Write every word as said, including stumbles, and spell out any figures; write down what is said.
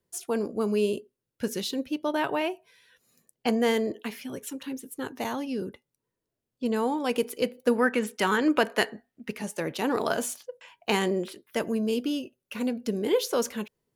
when when we position people that way. And then I feel like sometimes it's not valued. You know, like it's it the work is done, but that because they're a generalist, and that we maybe kind of diminish those contributions.